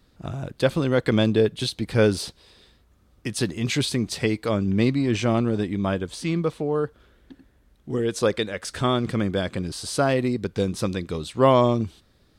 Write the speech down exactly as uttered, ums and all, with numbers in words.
Uh, definitely recommend it just because it's an interesting take on maybe a genre that you might have seen before, where it's like an ex-con coming back into society, but then something goes wrong.